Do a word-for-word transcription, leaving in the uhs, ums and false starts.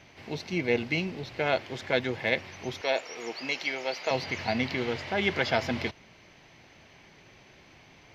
उसकी वेलबींग, उसका उसका जो है उसका रुकने की व्यवस्था, उसके खाने की व्यवस्था ये प्रशासन के